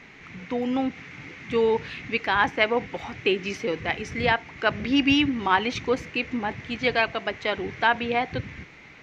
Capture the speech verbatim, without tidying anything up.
दोनों जो विकास है वो बहुत तेज़ी से होता है। इसलिए आप कभी भी मालिश को स्किप मत कीजिए। अगर आपका बच्चा रोता भी है तो